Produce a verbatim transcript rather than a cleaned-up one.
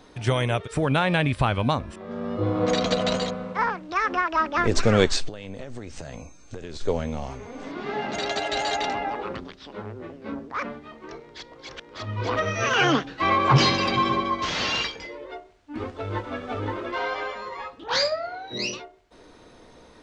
Join up for nine ninety-five a month. It's going to explain everything that is going on.